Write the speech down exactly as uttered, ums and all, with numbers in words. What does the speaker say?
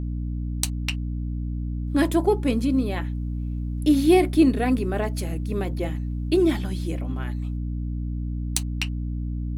Ng'ato kopenji niya, iyier kind rangi marachar gi majan, inyalo yiero mane?